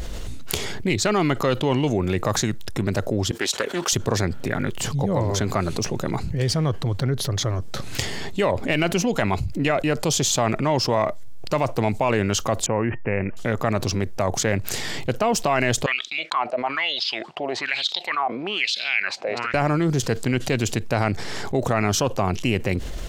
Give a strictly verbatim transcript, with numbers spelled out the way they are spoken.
Niin, sanoimmeko jo tuon luvun, eli kaksikymmentäkuusi pilkku yksi prosenttia nyt kokoomuksen Joo. kannatuslukema. Ei sanottu, mutta nyt on sanottu. Joo, ennätyslukema. Ja, ja tosissaan nousua tavattoman paljon, jos katsoo yhteen kannatusmittaukseen. Ja tausta-aineiston mukaan tämä nousu tulisi lähes kokonaan miesäänestäjistä. Tämähän on yhdistetty nyt tietysti tähän Ukrainan sotaan tietenkin.